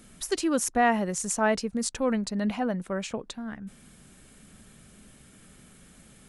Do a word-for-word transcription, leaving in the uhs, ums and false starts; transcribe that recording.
Perhaps that he will spare her the society of Miss Torrington and Helen for a short time.